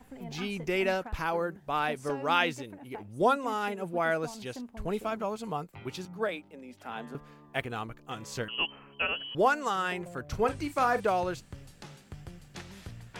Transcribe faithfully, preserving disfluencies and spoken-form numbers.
G data powered by Verizon. You get one line of wireless, just twenty-five dollars a month, which is great in these times of economic uncertainty. One line for twenty-five dollars.